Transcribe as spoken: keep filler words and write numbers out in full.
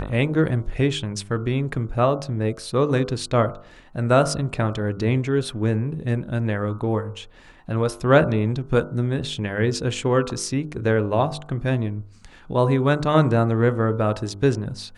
anger and patience for being compelled to make so late a start, and thus encounter a dangerous wind in a narrow gorge, and was threatening to put the missionaries ashore to seek their lost companion, while he went on down the river about his business.